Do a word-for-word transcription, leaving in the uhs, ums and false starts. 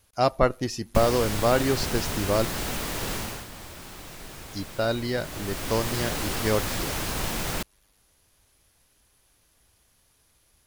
Ha participado en varios festivales en Italia, Letonia y Georgia.